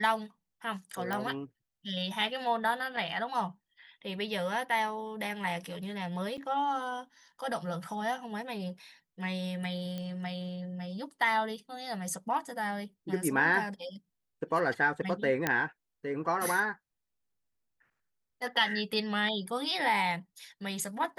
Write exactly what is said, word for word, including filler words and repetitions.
Long không, cầu Cầu lông á, lông. thì hai cái môn đó nó rẻ đúng không? Thì bây giờ á tao đang là kiểu như là mới có có động lực thôi á, không phải mày mày mày mày mày giúp tao đi, có nghĩa là mày support cho tao đi, Giúp mày gì support cho má? tao để Support là sao? Support mày tiền á hả? Tiền không có đâu má. tao cần gì tiền mày, có nghĩa là mày support